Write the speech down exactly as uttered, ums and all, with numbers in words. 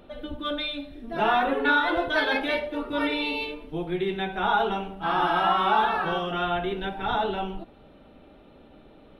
దారుణాలు తలకెత్తుకుని పొగిడిన కాలం ఆ పోరాడిన కాలం